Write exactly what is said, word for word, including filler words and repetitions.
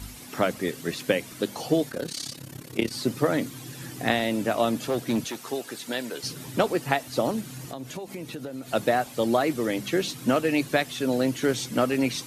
appropriate respect, the caucus is supreme. And I'm talking to caucus members, not with hats on. I'm talking to them about the Labor interest, not any factional interest, not any